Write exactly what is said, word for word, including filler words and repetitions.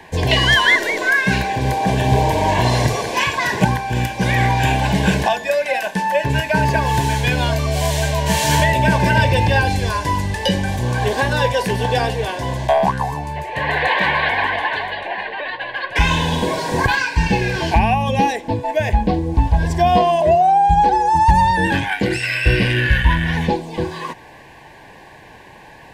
好丢脸了！哎，这是刚刚笑我们妹妹吗？妹妹，你刚有看到一个人掉下去吗？有看到一个叔叔掉下去吗？ 好，来，预备 ，Let's go！